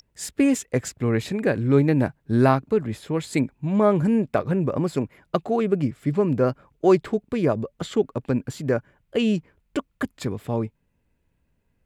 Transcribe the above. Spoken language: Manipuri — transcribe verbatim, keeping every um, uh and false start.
ꯁ꯭ꯄꯦꯁ ꯑꯦꯛꯁꯄ꯭ꯂꯣꯔꯦꯁꯟꯒ ꯂꯣꯏꯅꯅ ꯂꯥꯛꯄ ꯔꯤꯁꯣꯔꯁꯁꯤꯡ ꯃꯥꯡꯍꯟ-ꯇꯥꯛꯍꯟꯕ ꯑꯃꯁꯨꯡ ꯑꯀꯣꯏꯕꯒꯤ ꯐꯤꯚꯝꯗ ꯑꯣꯏꯊꯣꯛꯄ ꯌꯥꯕ ꯑꯁꯣꯛ-ꯑꯄꯟ ꯑꯁꯤꯗ ꯑꯩ ꯇꯨꯀꯠꯆꯕ ꯐꯥꯎꯏ꯫